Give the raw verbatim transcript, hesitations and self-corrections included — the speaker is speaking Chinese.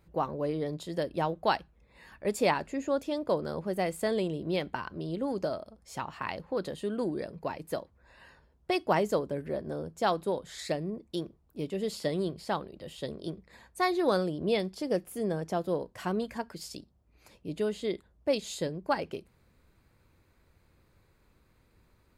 广为人知的妖怪。而且啊，据说天狗呢会在森林里面把迷路的小孩或者是路人拐走，被拐走的人呢叫做神隐，也就是神隐少女的神隐。在日文里面，这个字呢叫做 kamikakushi， 也就是被神怪给